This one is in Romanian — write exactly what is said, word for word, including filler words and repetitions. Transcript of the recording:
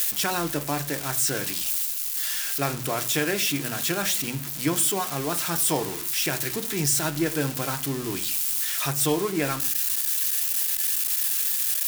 cealaltă parte a țării. La întoarcere și în același timp, Iosua a luat Hațorul și a trecut prin sabie pe împăratul lui. Hațorul era